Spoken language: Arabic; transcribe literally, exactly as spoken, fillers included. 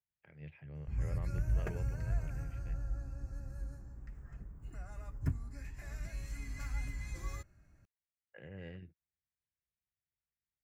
يعني ايه الحيوان الحيوان عنده انتماء لوطنه يعني ولا ايه مش فاهم. آه